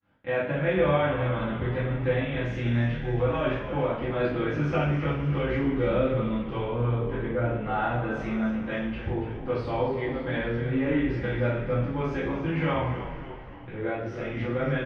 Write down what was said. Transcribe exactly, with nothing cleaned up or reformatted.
É até melhor, né, mano? Porque não tem assim, né? Tipo, é lógico, pô, aqui nós dois, você sabe que eu não tô julgando, não tô, tá ligado? Nada, assim, né? Não tem, tipo, tô só ouvindo mesmo. E é isso, tá ligado? Tanto você quanto o João, tá ligado? Sem julgamento.